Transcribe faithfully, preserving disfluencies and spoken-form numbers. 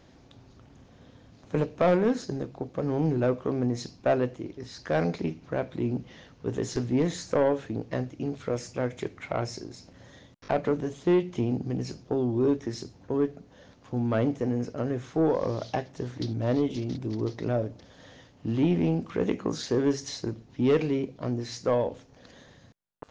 Philippopolis in the Kopanum local municipality is currently grappling with a severe staffing and infrastructure crisis. Out of the thirteen municipal workers employed for maintenance, only four are actively managing the workload, leaving critical services severely understaffed.